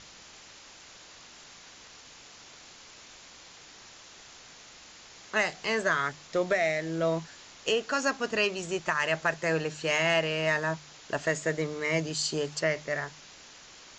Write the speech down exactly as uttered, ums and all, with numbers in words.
Eh, esatto, bello. E cosa potrei visitare a parte le fiere, alla, la festa dei medici, eccetera?